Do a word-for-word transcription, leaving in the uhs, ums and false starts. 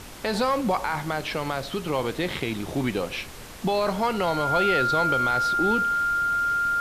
عظام با احمد شاه مسعود رابطه خیلی خوبی داشت. بارها نامه های عظام به مسعود